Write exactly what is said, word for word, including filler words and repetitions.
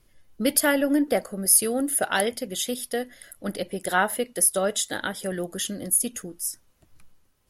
Mitteilungen der Kommission für Alte Geschichte und Epigraphik des Deutschen Archäologischen Instituts.